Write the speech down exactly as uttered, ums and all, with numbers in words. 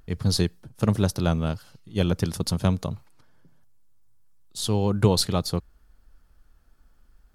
i princip för de flesta länder gäller till tjugohundrafemton. Så då skulle alltså